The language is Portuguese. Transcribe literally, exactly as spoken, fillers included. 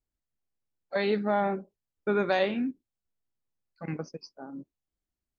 Oi, Ivan, tudo bem? Como você está?